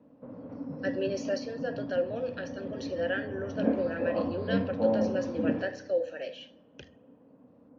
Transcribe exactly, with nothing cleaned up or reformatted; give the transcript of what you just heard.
Administracions de tot el món estan considerant l'ús del programari lliure per totes les llibertats que ofereix.